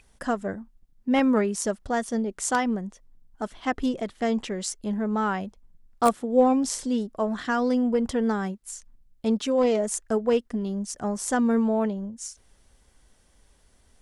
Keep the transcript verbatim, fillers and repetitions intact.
cover memories of pleasant excitement, of happy adventures in her mind, of warm sleep on howling winter nights, and joyous awakenings on summer mornings.